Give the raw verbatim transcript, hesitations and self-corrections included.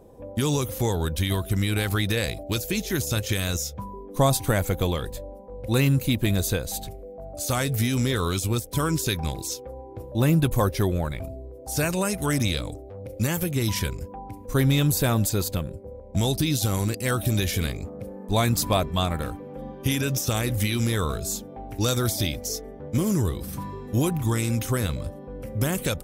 You'll look forward to your commute every day with features such as cross-traffic alert, lane keeping assist, side view mirrors with turn signals, lane departure warning, satellite radio, navigation, premium sound system, multi-zone air conditioning, blind spot monitor, heated side view mirrors, leather seats, moonroof, wood grain trim, backup